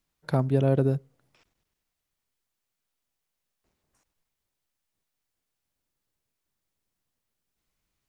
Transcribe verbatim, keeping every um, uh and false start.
Cambia, la verdad.